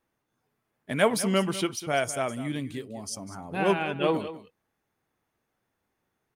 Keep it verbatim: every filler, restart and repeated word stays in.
And there were some memberships passed out, and you didn't get one somehow. Nah, we'll, no. We'll